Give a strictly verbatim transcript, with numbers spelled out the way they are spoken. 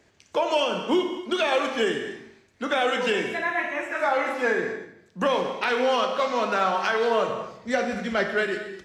Come on. Who? Look at Aruche. Look at Aruche. Look at Aruche. Bro, I won. Come on now. I won. You have to give my credit.